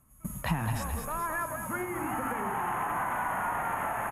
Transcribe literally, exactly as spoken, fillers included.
Past. I have a dream today.